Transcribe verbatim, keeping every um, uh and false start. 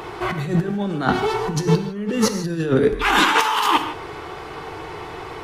মেয়েদের মন না যে দু মিনিটেই চেঞ্জ হয়ে যাবে।